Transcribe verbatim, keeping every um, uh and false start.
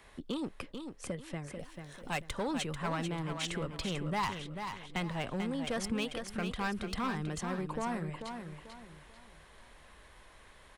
Ink, ink, said Faria. I told you how I managed to obtain that, and I only just make it from time to time as I require it.